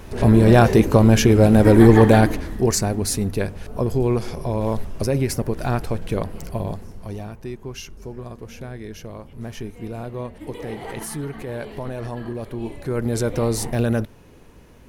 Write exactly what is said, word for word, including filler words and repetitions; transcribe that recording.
ami a játékkal, mesével nevelő óvodák országos szintje, ahol a, az egész napot áthatja a, a játékos foglalatosság és a mesék világa. Ott egy, egy szürke, panel hangulatú környezet az ellened